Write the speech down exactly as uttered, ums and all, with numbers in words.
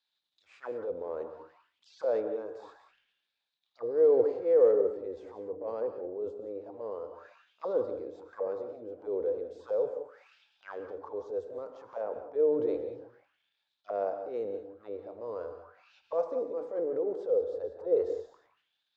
a friend of mine, saying that a real hero of his from the Bible was Nehemiah. I don't think it was surprising, he was a builder himself, and of course there's much about building uh, in Nehemiah. But I think my friend would also have said this,